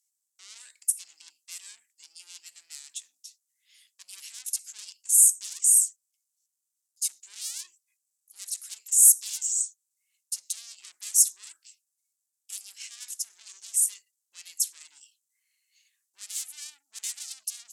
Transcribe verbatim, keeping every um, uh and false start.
or it's going to be better than you even imagined. But you have to create the space to breathe, you have to create the space to do your best work, and you have to release it when it's ready. Whenever, whatever you do